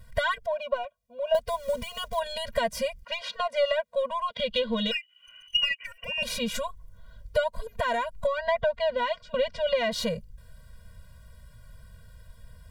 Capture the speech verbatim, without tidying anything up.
তার পরিবার মূলত মুদিনেপল্লির কাছে কৃষ্ণা জেলার কোডুরু থেকে হলে শিশু, তখন তারা কর্ণাটকের রায়চুরে চলে আসে।